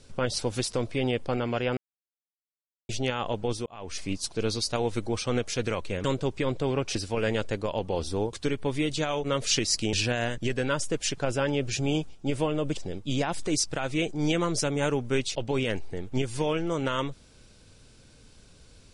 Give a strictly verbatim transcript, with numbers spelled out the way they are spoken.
Państwo wystąpienie pana Mariana, więźnia obozu Auschwitz, które zostało wygłoszone przed rokiem, piątą piątą rocznicę zwolenia tego obozu, który powiedział nam wszystkim, że jedenaste przykazanie brzmi: nie wolno być tym. I ja w tej sprawie nie mam zamiaru być obojętnym. Nie wolno nam